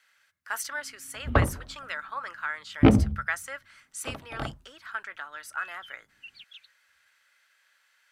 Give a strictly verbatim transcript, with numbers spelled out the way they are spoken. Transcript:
Customers who save by switching their home and car insurance to Progressive save nearly eight hundred dollars on average.